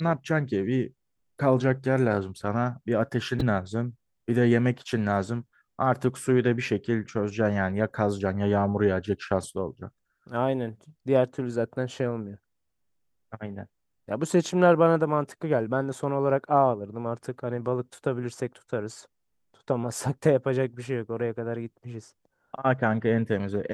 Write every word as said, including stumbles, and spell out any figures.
Ne yapacaksın ki? Bir kalacak yer lazım sana. Bir ateşin lazım. Bir de yemek için lazım. Artık suyu da bir şekil çözeceksin yani. Ya kazacaksın ya yağmur yağacak şanslı olacaksın. Aynen. Diğer türlü zaten şey olmuyor. Aynen. Ya bu seçimler bana da mantıklı geldi. Ben de son olarak A alırdım. Artık hani balık tutabilirsek tutarız. Tutamazsak da yapacak bir şey yok. Oraya kadar gitmişiz. Aa kanka en temizi.